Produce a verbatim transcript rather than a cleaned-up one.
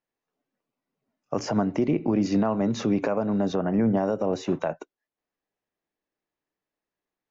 El cementiri originalment s'ubicava en una zona allunyada de la ciutat.